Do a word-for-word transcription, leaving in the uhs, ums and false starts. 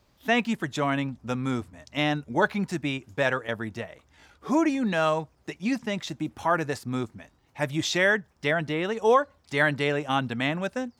Thank you for joining the movement and working to be better every day. Who do you know that you think should be part of this movement? Have you shared Darren Daily or Darren Daily On Demand with it?